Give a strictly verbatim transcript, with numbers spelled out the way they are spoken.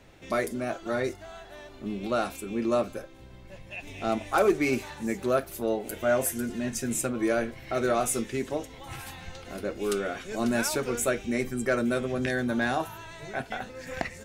biting that right and left, and we loved it. Um, I would be neglectful if I also didn't mention some of the other awesome people uh, that were uh, on that trip. Looks like Nathan's got another one there in the mouth.